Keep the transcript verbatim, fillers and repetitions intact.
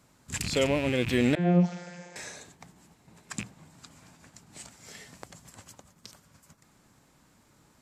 So what I'm going to do now